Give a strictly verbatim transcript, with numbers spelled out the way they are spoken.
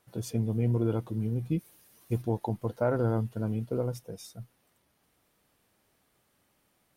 essendo membro della community, e può comportare l'allontanamento dalla stessa.